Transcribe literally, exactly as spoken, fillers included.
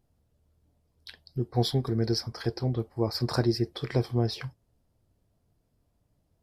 Nous pensons que le médecin traitant doit pouvoir centraliser toute l'information.